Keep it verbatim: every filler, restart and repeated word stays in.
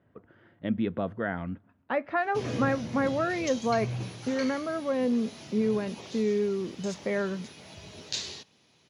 and be above ground. I kind of, my, my worry is like, do you remember when you went to the fair